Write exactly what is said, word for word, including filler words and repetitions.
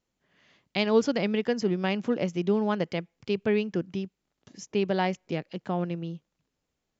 And also, the Americans will be mindful as they don't want the tap- tapering to destabilize their economy.